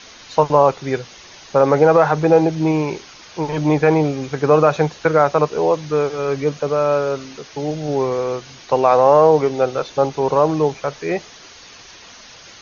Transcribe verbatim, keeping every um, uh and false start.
صالة كبيرة. فلما جينا بقى حبينا نبني نبني تاني في الجدار ده عشان ترجع ثلاث اوض، آه، جبنا بقى الطوب وطلعناه وجبنا الاسمنت والرمل ومش عارف ايه.